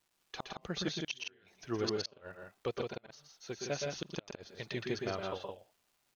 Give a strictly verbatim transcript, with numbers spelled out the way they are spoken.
top pursued through his letter, but the success into his mouse hole.